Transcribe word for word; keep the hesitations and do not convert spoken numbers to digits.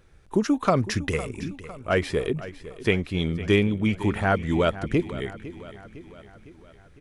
Could you come today? I said, thinking then we could have you at the picnic.